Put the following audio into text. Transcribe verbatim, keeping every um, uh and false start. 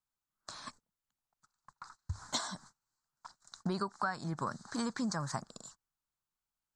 미국과 일본, 필리핀 정상이